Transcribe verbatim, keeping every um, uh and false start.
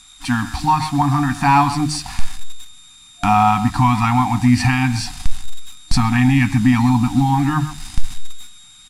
to plus one hundred thousandths uh, because I went with these heads, so they needed to be a little bit longer.